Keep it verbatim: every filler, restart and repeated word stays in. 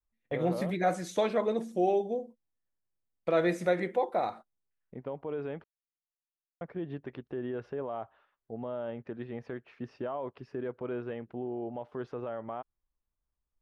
É como se Aham. ficasse só jogando fogo pra ver se vai pipocar. Então, por exemplo, acredita que teria, sei lá, uma inteligência artificial que seria, por exemplo, uma forças armadas